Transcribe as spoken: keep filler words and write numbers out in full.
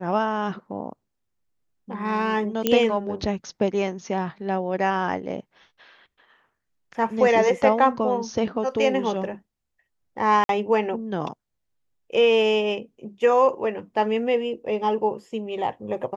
trabajo, Ah, mm, no tengo entiendo. muchas experiencias laborales. O sea, fuera de ese Necesitaba un campo consejo no tienes tuyo. otra. Ay, bueno, No. eh, yo, bueno, también me vi en algo similar. Lo que